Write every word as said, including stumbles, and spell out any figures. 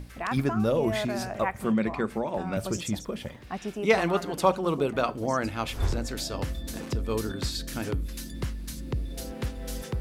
even though she's up for Medicare for All, and that's what she's pushing. Yeah, and we'll, we'll talk a little bit about Warren, how she presents herself to voters kind of